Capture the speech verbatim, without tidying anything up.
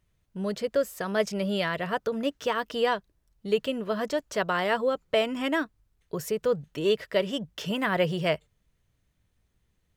मुझे तो समझ नहीं आ रहा तुमने क्या किया, लेकिन वह जो चबाया हुआ पेन है ना, उसे तो देख कर ही घिन आ रही है।